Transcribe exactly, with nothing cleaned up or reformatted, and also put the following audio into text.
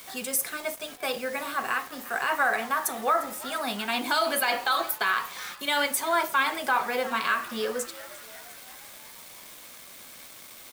you just kind of think that you're gonna have acne forever, and that's a horrible feeling, and I know because I felt that. You know, until I finally got rid of my acne, it was